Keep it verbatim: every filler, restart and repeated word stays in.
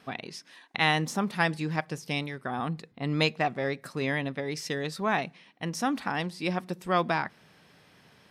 ways. And sometimes you have to stand your ground and make that very clear in a very serious way. And sometimes you have to throw back.